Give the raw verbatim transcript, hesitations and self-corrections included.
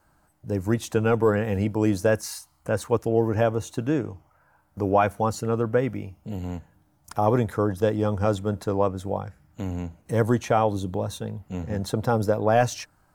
They've reached a number, and he believes that's that's what the Lord would have us to do. The wife wants another baby. Mm-hmm. I would encourage that young husband to love his wife. Mm-hmm. Every child is a blessing, mm-hmm. and sometimes that last